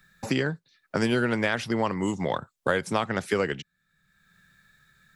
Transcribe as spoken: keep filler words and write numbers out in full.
healthier, and then you're going to naturally want to move more, right? It's not going to feel like a